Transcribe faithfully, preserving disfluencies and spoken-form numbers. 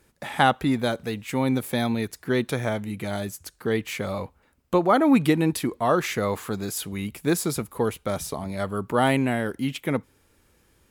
happy that they joined the family. It's great to have you guys. It's a great show. But why don't we get into our show for this week? This is, of course, Best Song Ever. Brian and I are each going to